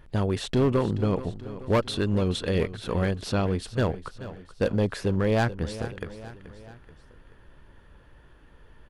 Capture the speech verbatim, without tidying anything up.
Now we still don't know what's in those eggs or Aunt Sally's milk that makes them react as they do.